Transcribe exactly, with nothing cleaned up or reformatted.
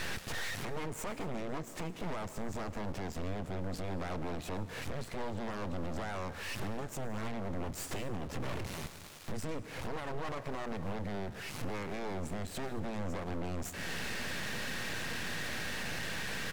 And then secondly, let's take your lessons, authenticity, frequency, and vibration, your skills, your knowledge, and desire, and let's align it with what's stable today. You see, no matter what economic rigor there is, there's certain things that remain